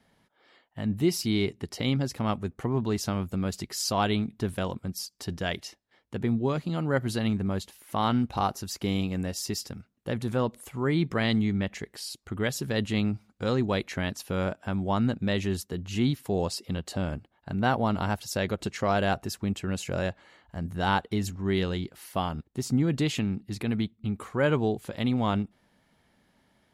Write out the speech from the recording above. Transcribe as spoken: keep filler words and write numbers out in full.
And this year, the team has come up with probably some of the most exciting developments to date. They've been working on representing the most fun parts of skiing in their system. They've developed three brand new metrics: progressive edging, early weight transfer, and one that measures the G-force in a turn. And that one, I have to say, I got to try it out this winter in Australia, and that is really fun. This new addition is going to be incredible for anyone